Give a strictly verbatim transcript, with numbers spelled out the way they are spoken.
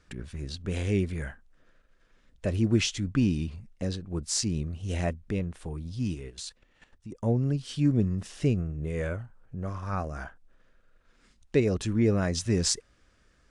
of his behavior, that he wished to be, as it would seem he had been for years, the only human thing near Norhala. Failed to realize this,